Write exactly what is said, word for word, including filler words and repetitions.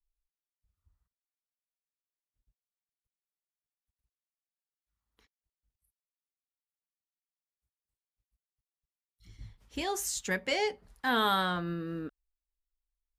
He'll strip it. Um,